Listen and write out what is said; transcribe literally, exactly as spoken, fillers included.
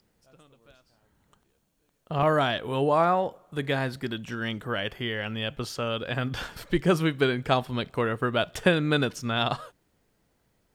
All right. Well, while the guys get a drink right here on the episode, and because we've been in compliment corner for about ten minutes now,